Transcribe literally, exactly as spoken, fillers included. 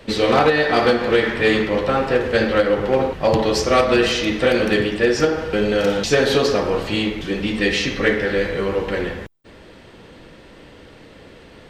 Izolare, avem proiecte importante pentru aeroport, autostradă și trenul de viteză. În sensul ăsta vor fi gândite și proiectele europene.